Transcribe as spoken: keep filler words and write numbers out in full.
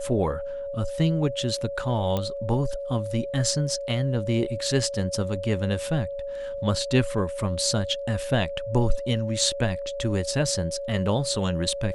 For a thing which is the cause both of the essence and of the existence of a given effect must differ from such effect both in respect to its essence and also in respect